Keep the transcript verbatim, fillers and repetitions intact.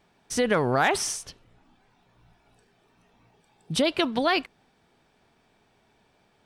Resisted arrest? Jacob Blake